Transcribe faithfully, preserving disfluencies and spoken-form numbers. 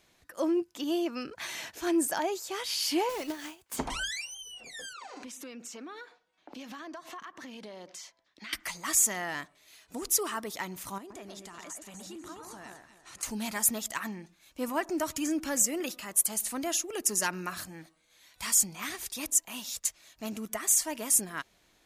umgeben von solcher Schönheit. Bist du im Zimmer? Wir waren doch verabredet. Na klasse. Wozu habe ich einen Freund, der nicht da ist, wenn ich ihn brauche? Tu mir das nicht an. Wir wollten doch diesen Persönlichkeitstest von der Schule zusammen machen. Das nervt jetzt echt, wenn du das vergessen hast.